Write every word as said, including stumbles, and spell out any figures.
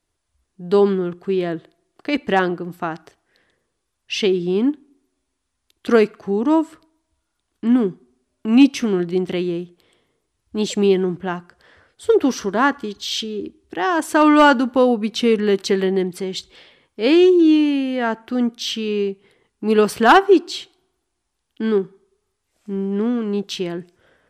Domnul cu el, că-i prea îngânfat. Șein? Troicurov? Nu, niciunul dintre ei. Nici mie nu-mi plac. Sunt ușuratici și prea s-au luat după obiceiurile cele nemțești. Ei, atunci, Miloslavici? Nu, nu nici el.